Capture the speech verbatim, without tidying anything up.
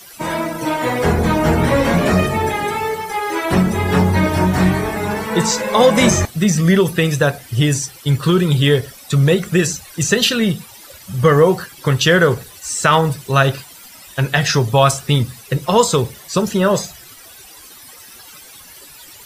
It's all these these little things that he's including here to make this essentially Baroque concerto sound like an actual boss theme. And also something else